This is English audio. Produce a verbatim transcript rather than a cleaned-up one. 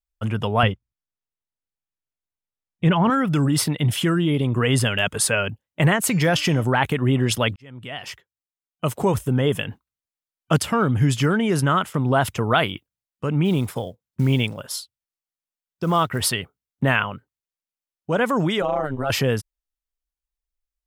under the light. In honor of the recent infuriating Gray Zone episode, and at suggestion of Racket readers like Jim Geschke, of Quoth the Maven, a term whose journey is not from left to right, but meaningful, meaningless. Democracy, noun. Whatever we are and Russia is